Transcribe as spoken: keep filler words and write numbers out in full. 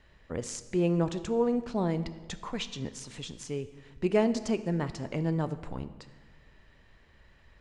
Morris, being not at all inclined to question its sufficiency, began to take the matter in another point.